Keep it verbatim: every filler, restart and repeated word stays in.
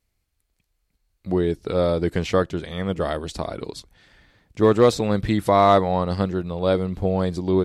with uh, the constructors and the drivers' titles. George Russell in P five on one hundred eleven points. Lewis